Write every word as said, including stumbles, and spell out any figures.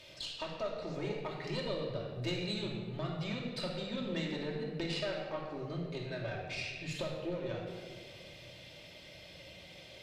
Hatta kuvve-i akliye dalında devriyun, maddiyun, tabiyyun meyvelerini beşer aklının eline vermiş. Üstad diyor ya,